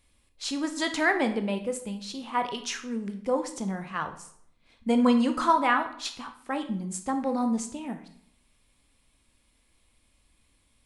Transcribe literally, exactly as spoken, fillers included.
She was determined to make us think she had a truly ghost in her house. Then when you called out, she got frightened and stumbled on the stairs.